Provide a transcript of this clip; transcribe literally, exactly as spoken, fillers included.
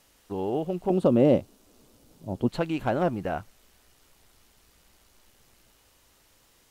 또 홍콩섬에 어, 도착이 가능합니다.